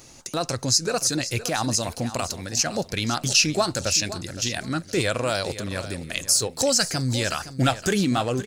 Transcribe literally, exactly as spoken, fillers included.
L'altra considerazione è che Amazon ha comprato, come dicevamo prima, il cinquanta per cento di M G M per otto miliardi e mezzo. Cosa cambierà? Una prima valutazione